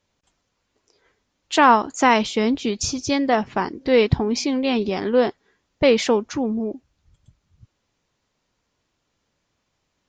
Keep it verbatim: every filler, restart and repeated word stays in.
赵在选举期间的反对同性恋言论备受注目。